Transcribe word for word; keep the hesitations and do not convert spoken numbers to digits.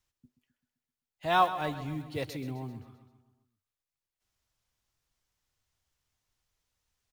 How are you getting on?